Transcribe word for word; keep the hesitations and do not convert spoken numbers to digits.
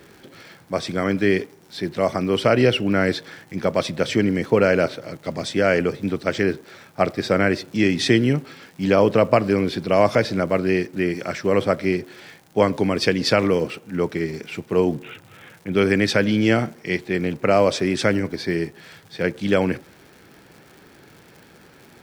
Básicamente se trabaja en dos áreas, una es en capacitación y mejora de las capacidades de los distintos talleres artesanales y de diseño, y la otra parte donde se trabaja es en la parte de, de ayudarlos a que puedan comercializar los, lo que, sus productos. Entonces, en esa línea, este, en el Prado hace diez años que se, se alquila un espacio